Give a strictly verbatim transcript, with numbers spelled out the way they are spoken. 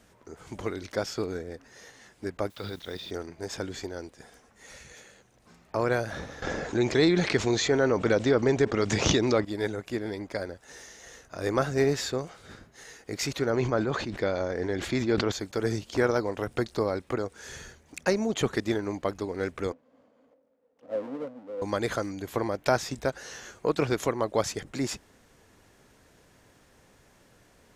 por el caso de, de pactos de traición. Es alucinante. Ahora, lo increíble es que funcionan operativamente protegiendo a quienes los quieren en cana. Además de eso, existe una misma lógica en el F I D y otros sectores de izquierda con respecto al P R O. Hay muchos que tienen un pacto con el P R O. Algunos lo manejan de forma tácita, otros de forma cuasi explícita.